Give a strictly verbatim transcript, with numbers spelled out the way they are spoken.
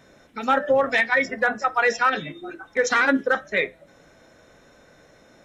कमर तोड़ महंगाई से जनता परेशान है, किसान त्रस्त है।